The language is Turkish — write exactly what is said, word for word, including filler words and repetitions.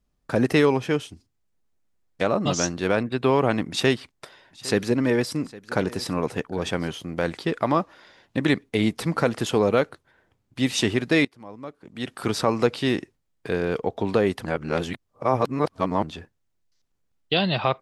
Kaliteye ulaşıyorsun. Yalan mı Nasıl? bence? Bence doğru. Hani bir şey, sebzenin meyvesin kalitesine ula- ulaşamıyorsun belki ama ne bileyim, eğitim kalitesi olarak bir şehirde eğitim almak bir kırsaldaki e, okulda eğitim almak birazcık. Ah, tamam bence. Yani